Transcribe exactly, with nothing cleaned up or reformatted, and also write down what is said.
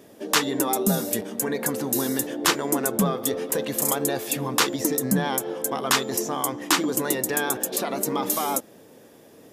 Girl, you know I love you. When it comes to women, put no one above you. Thank you for my nephew, I'm babysitting now. While I made this song, he was laying down. Shout out to my father.